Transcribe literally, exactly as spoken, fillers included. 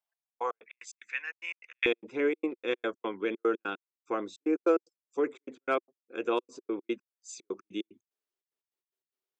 or acetaminophen, uh, heroin uh, from Venona Pharmaceuticals for treatment of adults with C O P D.